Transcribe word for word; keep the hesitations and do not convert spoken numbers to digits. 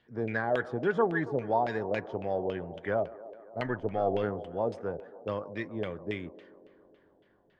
the narrative. There's a reason why they let Jamal Williams go. Remember, Jamal Williams was the the, the you know the